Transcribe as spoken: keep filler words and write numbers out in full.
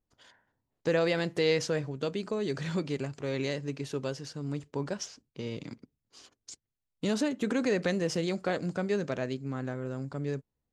Pero obviamente eso es utópico, yo creo que las probabilidades de que eso pase son muy pocas. eh, y no sé, yo creo que depende, sería un, ca- un cambio de paradigma, la verdad, un cambio de